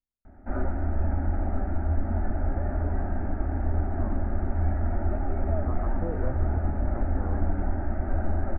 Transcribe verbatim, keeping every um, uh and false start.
Après, là, c'est surtout